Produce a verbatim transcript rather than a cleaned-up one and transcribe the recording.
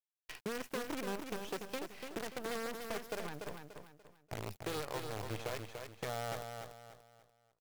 Nie jestem pewien w tym wszystkim i zastanawiam mnóstwo eksperymentów. Tyle o mnie dzisiaj.